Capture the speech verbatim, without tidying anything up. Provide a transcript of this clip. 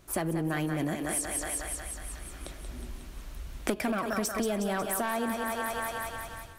seven to nine minutes. They come out crispy on the outside,